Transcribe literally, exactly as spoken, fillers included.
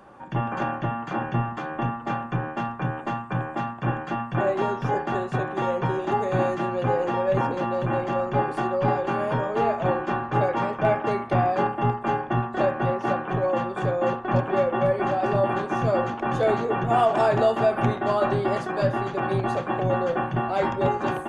Show you how I love everybody, especially the meme supporter. I will